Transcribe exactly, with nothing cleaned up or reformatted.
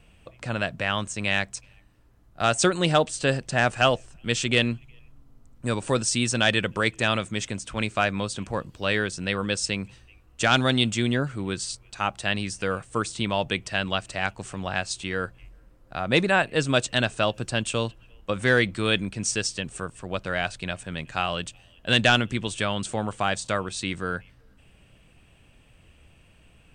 kind of that balancing act. Uh, certainly helps to to have health. Michigan, you know, before the season, I did a breakdown of Michigan's twenty-five most important players, and they were missing John Runyon Junior, who was top ten. He's their first-team All-Big Ten left tackle from last year. Uh, maybe not as much N F L potential, but very good and consistent for, for what they're asking of him in college. And then Donovan Peoples-Jones, former five-star receiver.